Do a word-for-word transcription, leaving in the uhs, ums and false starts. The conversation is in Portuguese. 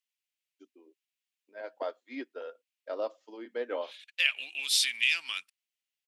né, com a vida, ela flui melhor. É, o o cinema